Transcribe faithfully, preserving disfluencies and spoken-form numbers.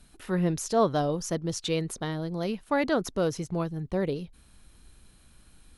For him still, though," said Miss Jane smilingly, "for I don't suppose he's more than thirty."